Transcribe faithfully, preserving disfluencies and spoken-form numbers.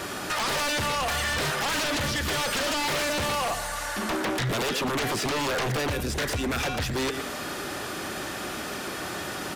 ما لقيتش منافس ليا، انت نافس نفسي ما حدش بيه.